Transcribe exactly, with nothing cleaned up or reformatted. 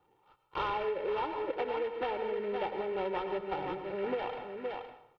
I lost another friend that we're no longer friends anymore.